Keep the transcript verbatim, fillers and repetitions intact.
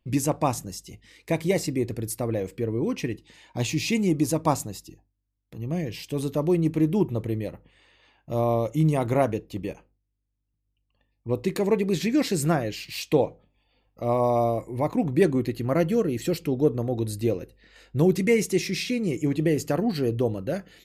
безопасности. Как я себе это представляю в первую очередь, ощущение безопасности. Понимаешь, что за тобой не придут, например, и не ограбят тебя. Вот ты вроде бы живешь и знаешь, что вокруг бегают эти мародеры и все, что угодно могут сделать. Но у тебя есть ощущение, и у тебя есть оружие дома, да,